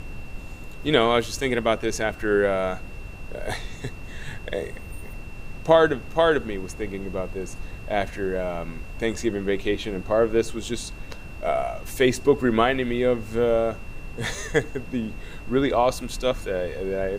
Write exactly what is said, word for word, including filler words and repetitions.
you know, I was just thinking about this after uh, part of part of me was thinking about this after um, Thanksgiving vacation, and part of this was just uh, Facebook reminding me of uh, the really awesome stuff that I, that I